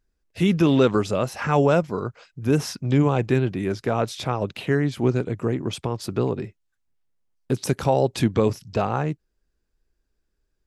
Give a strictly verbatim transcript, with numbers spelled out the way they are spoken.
He delivers us. However, this new identity as God's child carries with it a great responsibility. It's a call to both die